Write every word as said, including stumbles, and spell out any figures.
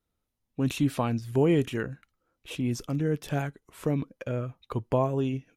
When she finds Voyager, she is under attack from a Kobali